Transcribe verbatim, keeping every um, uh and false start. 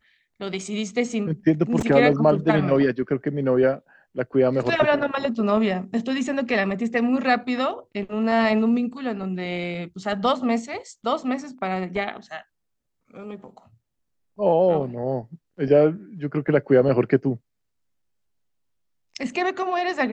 Lo decidiste No sin entiendo ni por qué siquiera hablas mal de mi consultarme. novia. Yo creo que mi novia la cuida No estoy mejor que tú. hablando mal de tu novia. Estoy diciendo que la metiste muy rápido en una, en un vínculo en donde, o sea, dos meses, dos meses para ya, o sea, es muy poco. Pero No, bueno. no. Ella yo creo que la cuida mejor que tú. Es que ve cómo eres de